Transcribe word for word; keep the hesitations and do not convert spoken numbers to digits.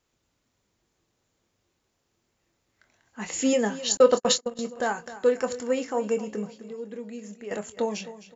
афина что то пошло не так только в твоих алгоритмах или у других сберов тоже